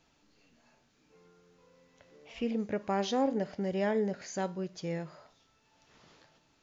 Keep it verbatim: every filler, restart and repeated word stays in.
фильм про пожарных на реальных событиях